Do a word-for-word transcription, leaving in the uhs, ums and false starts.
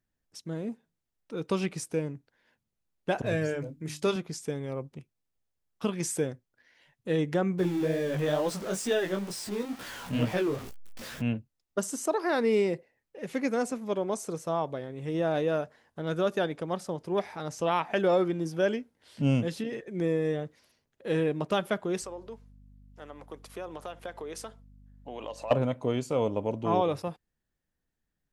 اسمها ايه؟ ط- طاجيكستان. لا، آه، طاجيكستان. مش طاجيكستان يا ربي. قرغيزستان. آه، جنب ال هي وسط آسيا جنب الصين. امم. وحلوة. امم. بس الصراحة يعني فكرة ان انا اسافر برا مصر صعبة، يعني هي هي انا دلوقتي يعني كمرسى مطروح انا الصراحة حلوة قوي بالنسبة لي. امم. ماشي ان يعني آه، المطاعم فيها كويسة برضو. انا لما كنت فيها المطاعم فيها كويسة. والاسعار هناك كويسه ولا اه، برضو؟ ولا صح.